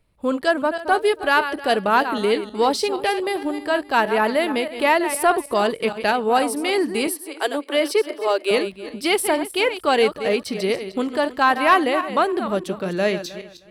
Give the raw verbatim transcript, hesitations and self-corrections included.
हुनकर वक्तव्य प्राप्त करबाक लेल वाशिंगटनमे हुनकर कार्यालयमे कयल सब कॉल एकटा वॉइसमेल दिस अनुप्रेषित भऽ गेल जे संकेत करैत अछि जे हुनकर कार्यालय बन्द भऽ चुकल अछि।